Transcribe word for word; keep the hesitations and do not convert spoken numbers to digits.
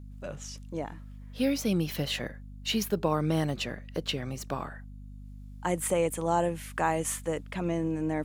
this. Yeah. Here's Amy Fisher. She's the bar manager at Jeremy's bar. I'd say it's a lot of guys that come in and they're